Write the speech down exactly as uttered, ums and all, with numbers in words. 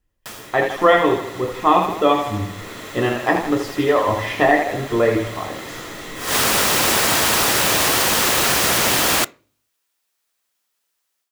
I travelled with half a dozen in an atmosphere of shag and blade fights.